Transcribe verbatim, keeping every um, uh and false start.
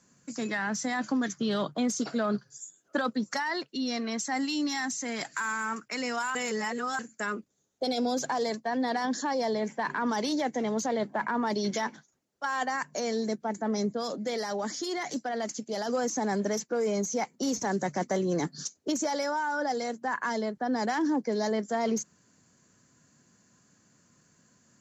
que ya se ha convertido en ciclón tropical y en esa línea se ha elevado el alerta. Tenemos alerta naranja y alerta amarilla. Tenemos alerta amarilla para el departamento de La Guajira y para el archipiélago de San Andrés, Providencia y Santa Catalina. Y se ha elevado la alerta a alerta naranja, que es la alerta de